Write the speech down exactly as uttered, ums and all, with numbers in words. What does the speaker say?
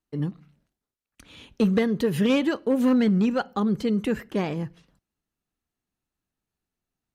Ik ben tevreden over mijn nieuwe ambt in Turkije.